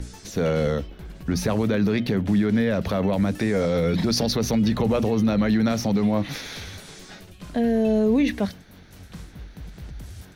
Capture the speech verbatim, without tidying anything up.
Euh, le cerveau d'Aldric bouillonnait après avoir maté euh, deux cent soixante-dix combats de Rosna Mayunas en deux mois. Euh, oui, je pars.